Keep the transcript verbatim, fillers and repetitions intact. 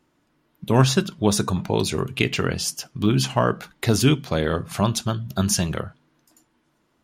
Dorsett was a composer, guitarist, blues harp, kazoo player, frontman and singer.